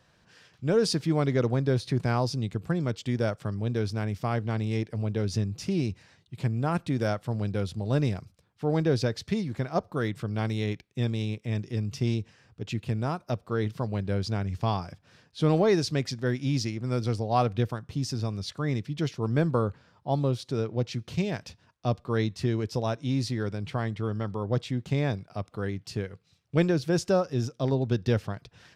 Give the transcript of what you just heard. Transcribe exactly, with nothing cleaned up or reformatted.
Notice if you want to go to Windows two thousand, you can pretty much do that from Windows ninety-five, ninety-eight, and Windows N T. You cannot do that from Windows Millennium. For Windows X P, you can upgrade from ninety-eight, M E, and N T, but you cannot upgrade from Windows ninety-five. So in a way, this makes it very easy, even though there's a lot of different pieces on the screen. If you just remember almost uh, what you can't upgrade to, it's a lot easier than trying to remember what you can upgrade to. Windows Vista is a little bit different.